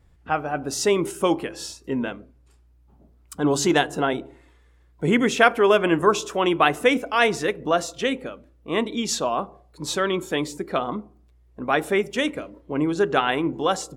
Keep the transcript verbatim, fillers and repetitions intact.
have, have the same focus in them. And we'll see that tonight. But Hebrews chapter eleven and verse twenty, by faith Isaac blessed Jacob and Esau concerning things to come. And by faith Jacob, when he was a dying, blessed